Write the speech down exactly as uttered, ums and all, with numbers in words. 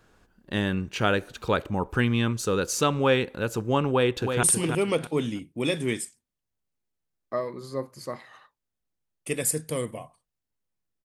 and try to collect more premium. So that's some way. That's a one way to. بس من غير ما تقول لي ولاد رزق اه بالظبط صح كده ستة وأربعة.